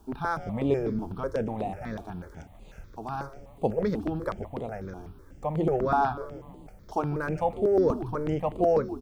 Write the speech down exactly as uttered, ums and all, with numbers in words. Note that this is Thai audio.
ถ้าผมไม่ลืมผมก็จะดูแลให้แล้วกันนะครับเพราะว่าผมก็ไม่เห็นผู้กำกับพูดอะไรเลยก็ไม่รู้ว่าคนนั้นเขาพูดคนนี้เขาพูด